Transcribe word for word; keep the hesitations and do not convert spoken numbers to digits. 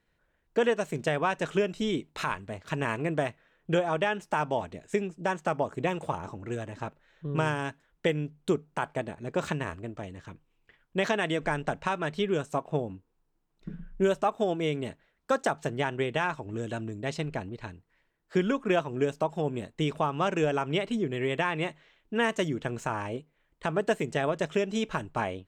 ก็เลยตัดสินใจว่าจะเคลื่อนที่ผ่านไปขนานกันไปโดยเอาด้านสตาร์บอร์ดเนี่ยซึ่งด้านสตาร์บอร์ดคือด้านขวาของเรือนะครับมาเป็นจุดตัดกันอ่ะแล้วก็ขนานกันไปนะครับในขณะเดียวกันตัดภาพมาที่เรือสต็อกโฮล์มเรือสต็อกโฮล์มเองเนี่ยก็จับสัญญาณเรดาร์ของเรือลำนึงได้เช่นกันพี่ทันคือลูกเรือของเรือสต็อกโฮล์มเนี่ยตีความว่าเรือลำเนี้ยที่อยู่ในเรดาร์เนี้ยน่าจะอยู่ทางซ้ายทำให้ตัดสินใจว่าจะเคลื่อนที่ผ่านไป